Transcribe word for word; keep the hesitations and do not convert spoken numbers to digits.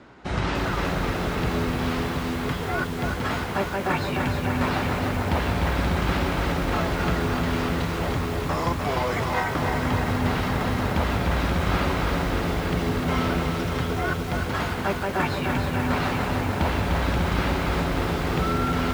I got you. Oh boy. I got you.